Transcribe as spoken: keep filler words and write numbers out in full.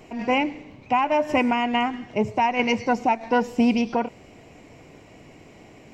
Cada semana estar en estos actos cívicos